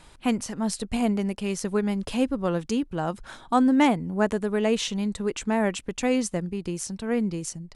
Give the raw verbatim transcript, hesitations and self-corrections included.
Hence it must depend, in the case of women capable of deep love, on the men whether the relation into which marriage betrays them be decent or indecent.